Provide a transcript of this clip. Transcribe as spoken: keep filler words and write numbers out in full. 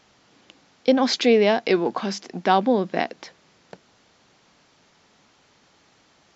In Australia it would cost double that